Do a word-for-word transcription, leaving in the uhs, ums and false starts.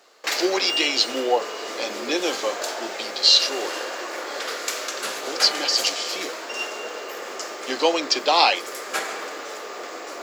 Forty days more and Nineveh will be destroyed. Well, it's a message of fear. You're going to die.